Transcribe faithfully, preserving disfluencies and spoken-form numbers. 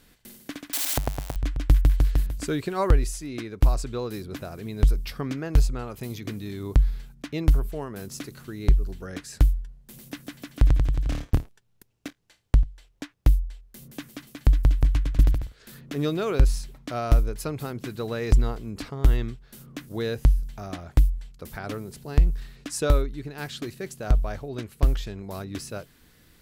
So you can already see the possibilities with that. I mean, there's a tremendous amount of things you can do in performance to create little breaks. And you'll notice uh, that sometimes the delay is not in time with uh, the pattern that's playing. So you can actually fix that by holding function while you set